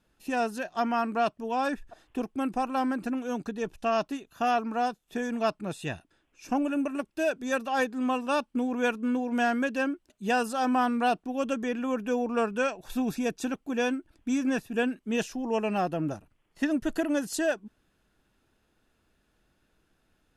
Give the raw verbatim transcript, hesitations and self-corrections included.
Siyazi Amanmurat Bugayev Türkmen parlamentinin öňkü deputaty Halmurat Töýün gatnaşýar. Şoň bilen birlikde bu ýerde aýdylmaly Nurberdi Nurmämmedem ýazy Amanmurat Buga da belli bir döwürlerde hususiýetçilik bilen biznes bilen meşgul bolan adamlar. Siziň pikiriňizçe